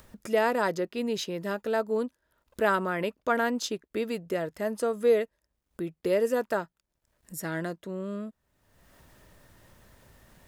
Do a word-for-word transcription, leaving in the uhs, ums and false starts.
इतल्या राजकी निशेधांक लागून प्रामाणीकपणान शिकपी विद्यार्थ्यांचो वेळ पिड्डेर जाता, जाणा तूं?